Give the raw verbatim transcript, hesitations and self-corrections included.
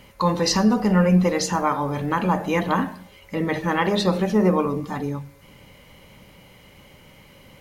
Confesando que no le interesaba gobernar la Tierra, el mercenario se ofrece de voluntario.